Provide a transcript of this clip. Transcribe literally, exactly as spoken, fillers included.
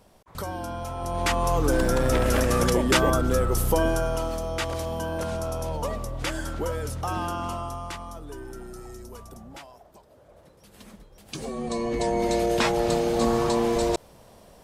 Calling a young nigga fall. Where's Ollie with the motherfucker?